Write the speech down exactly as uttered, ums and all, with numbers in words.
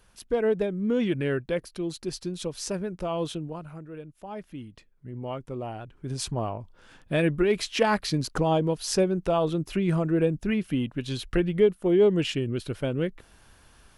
It's better than millionaire Dexter's distance of seven thousand one hundred five feet, remarked the lad with a smile. And it breaks Jackson's climb of seven thousand three hundred three feet, which is pretty good for your machine, Mister Fenwick.